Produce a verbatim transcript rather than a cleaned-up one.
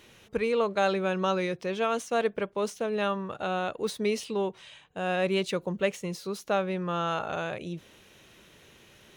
prilog, ali vam malo i otežava stvari, prepostavljam, uh, u smislu uh, riječi o kompleksnim sustavima uh, i